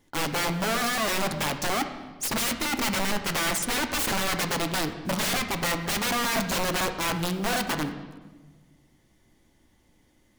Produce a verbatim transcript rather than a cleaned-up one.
ಆದರೆ ಸ್ವಾತಂತ್ರ್ಯದ ನಂತರ ಸ್ವಲ್ಪ ಸಮಯದವರೆಗೆ ಭಾರತದ ಗವರ್ನರ್ ಜನರಲ್ ಆಗಿ ನಿರತರು.